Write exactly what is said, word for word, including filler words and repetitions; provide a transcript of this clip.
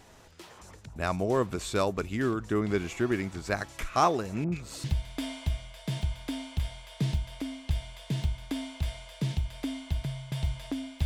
Now more of Vassell, but here doing the distributing to Zach Collins.